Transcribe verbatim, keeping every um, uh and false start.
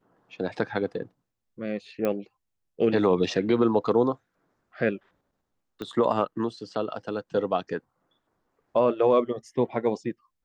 مش هنحتاج حاجة تاني. ماشي يلا قول. حلو يا باشا، تجيب المكرونة حلو. تسلقها نص سلقة تلات أرباع كده. اه اللي هو قبل ما تستوي بحاجة بسيطة.